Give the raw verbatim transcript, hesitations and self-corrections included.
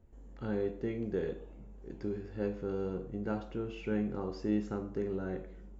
I think that to have a industrial strength I would say something like